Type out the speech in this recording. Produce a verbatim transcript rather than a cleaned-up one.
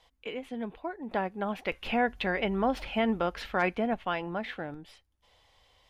It is an important diagnostic character in most handbooks for identifying mushrooms.